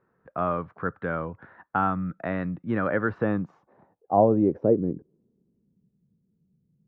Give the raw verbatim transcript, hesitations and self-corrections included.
of crypto. Um, and, you know, ever since all of the excitement